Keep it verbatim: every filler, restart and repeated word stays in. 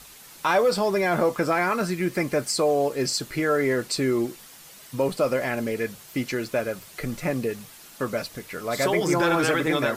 I was holding out hope because I honestly do think that Soul is superior to most other animated features that have contended for Best Picture. Like, Soul's I think the only ones everything on that